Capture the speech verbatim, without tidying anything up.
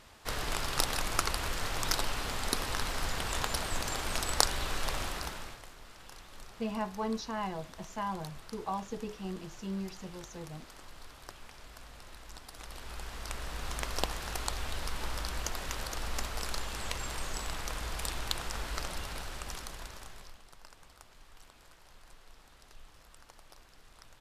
They have one child, Asala, who also became a senior civil servant.